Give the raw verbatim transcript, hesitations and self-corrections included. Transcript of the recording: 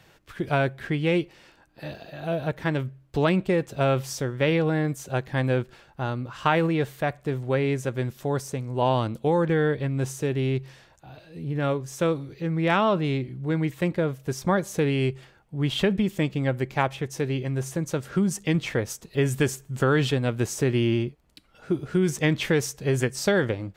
uh, create a, a kind of blanket of surveillance, a kind of um, highly effective ways of enforcing law and order in the city. Uh, you know, so in reality, when we think of the smart city, we should be thinking of the captured city in the sense of whose interest is this version of the city, who, whose interest is it serving?